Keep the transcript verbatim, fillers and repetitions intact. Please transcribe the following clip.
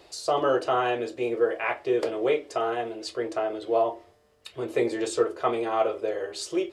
summertime as being a very active and awake time, and the springtime as well, when things are just sort of coming out of their sleep